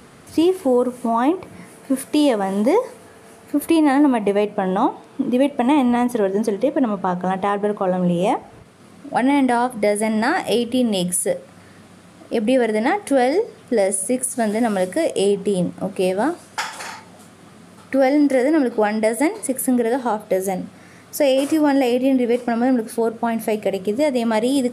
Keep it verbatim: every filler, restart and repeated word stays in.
Three four point ஃபிஃப்டியை வந்து ஃபிஃப்டீனால் நம்ம divide பண்ணோம். டிவைட் பண்ணால் என்ன ஆன்சர் வருதுன்னு சொல்லிட்டு இப்போ நம்ம பார்க்கலாம். Tablet காலம்லேயே one and half டசன்னா eighteen x எப்படி வருதுன்னா டுவெல் ப்ளஸ் சிக்ஸ் வந்து நம்மளுக்கு எயிட்டீன். ஓகேவா, டுவெல்ன்றது நம்மளுக்கு one dozen, சிக்ஸுங்கிறது half dozen. So eighty ஒனில் எயிட்டீன் டிவைட் பண்ணும்போது நம்மளுக்கு ஃபோர் பாயிண்ட் ஃபைவ் கிடைக்கிது. அதே மாதிரி இது